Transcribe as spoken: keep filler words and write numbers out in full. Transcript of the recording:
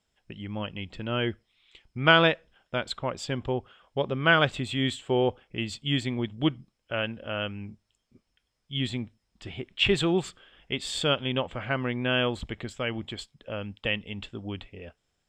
that you might need to know. Mallet, that's quite simple. What the mallet is used for is using with wood and um, using to hit chisels. It's certainly not for hammering nails because they will just um, dent into the wood here.